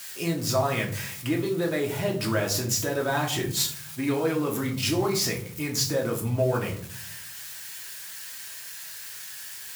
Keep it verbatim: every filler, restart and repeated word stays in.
in Zion, giving them a headdress instead of ashes, the oil of rejoicing instead of mourning.